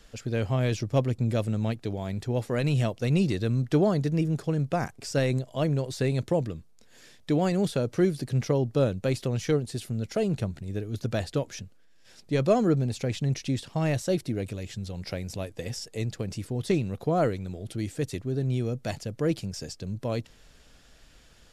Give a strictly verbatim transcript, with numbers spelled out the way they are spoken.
with Ohio's Republican Governor Mike DeWine to offer any help they needed, and DeWine didn't even call him back, saying, "I'm not seeing a problem." DeWine also approved the controlled burn based on assurances from the train company that it was the best option. The Obama administration introduced higher safety regulations on trains like this in twenty fourteen, requiring them all to be fitted with a newer, better braking system by